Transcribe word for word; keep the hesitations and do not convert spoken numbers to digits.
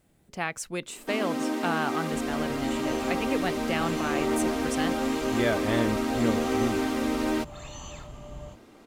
tax, which failed uh, on this ballot initiative. I think it went down by six percent. Yeah, and, you know,